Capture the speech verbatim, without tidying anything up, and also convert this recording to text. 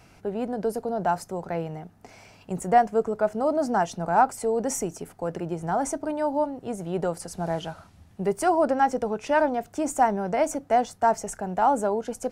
відповідно до законодавства України. Інцидент викликав неоднозначну реакцію одеситів, котрі дізналися про нього із відео в соцмережах. До цього одинадцятого червня в тій самій Одесі теж стався скандал за участі